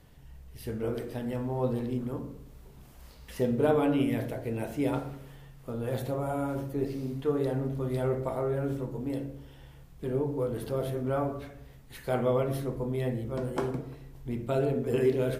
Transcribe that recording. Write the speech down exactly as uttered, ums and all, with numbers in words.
sembrado de cáñamo de lino, sembraban y hasta que nacía, cuando ya estaba crecido ya no podían los pájaros, ya no se lo comían, pero cuando estaba sembrado escarbaban y se lo comían y iban allí. Mi padre, en vez de ir a la